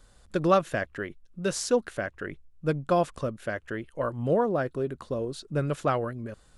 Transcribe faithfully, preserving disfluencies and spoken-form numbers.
The glove factory, the silk factory, the golf club factory are more likely to close than the flouring mill.